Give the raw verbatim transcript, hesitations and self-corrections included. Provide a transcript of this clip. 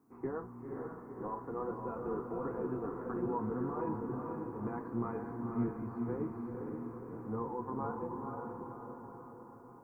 Here, you also notice that the border edges are pretty well minimized to maximize U V space, no overlapping.